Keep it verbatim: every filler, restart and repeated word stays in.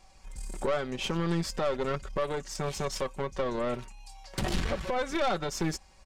Ué, me chama no Instagram que paga oitocentos nessa conta agora. Rapaziada, vocês